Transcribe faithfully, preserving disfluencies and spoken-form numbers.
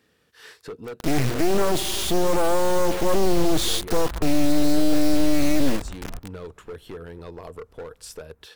So let اهدنا الصراط المستقيم. As you note, we're hearing a lot of reports that